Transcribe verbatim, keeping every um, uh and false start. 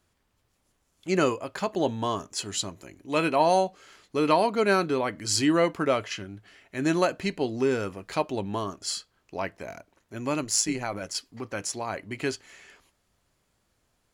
you know, a couple of months or something. Let it all, let it all go down to like zero production, and then let people live a couple of months like that, and let them see how that's, what that's like. Because